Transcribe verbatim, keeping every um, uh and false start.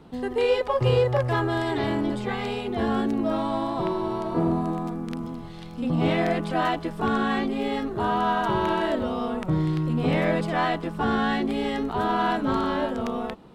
The people keep a-comin' and the train done gone. King Herod tried to find him, aye, Lord. King Herod tried to find him, aye, my Lord.